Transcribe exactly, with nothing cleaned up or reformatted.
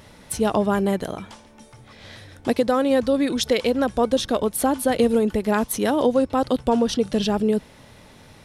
оваа недела. Македонија доби уште една поддршка од САД за евроинтеграција, овој пат од помошник државниот